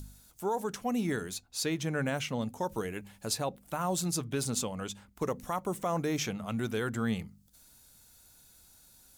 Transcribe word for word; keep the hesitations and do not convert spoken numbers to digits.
For over twenty years, Sage International Incorporated has helped thousands of business owners put a proper foundation under their dream.